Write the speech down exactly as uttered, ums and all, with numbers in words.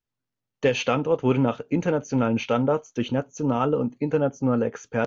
Der Standort wurde nach internationalen Standards durch nationale und internationale Experten